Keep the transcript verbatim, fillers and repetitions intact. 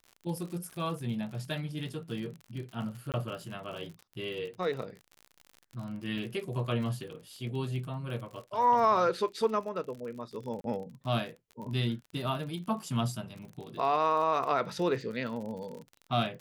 高速使わずに、なんか下道でちょっとゆゆあのふらふらしながら行って、はいはい。なんで、結構かかりましたよ。よん、ごじかんぐらいかかったのかああ、な。そ、そんなもんだと思います。うんうんはい。うんで、行って、あ、でも一泊しましたね、向こうで。あーあ、やっぱそうですよね。うんうんはい。